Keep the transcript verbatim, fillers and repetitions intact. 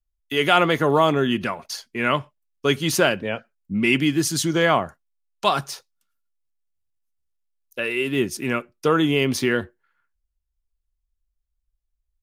you got to make a run or you don't, you know, like you said, yeah, maybe this is who they are, but it is, you know, thirty games here.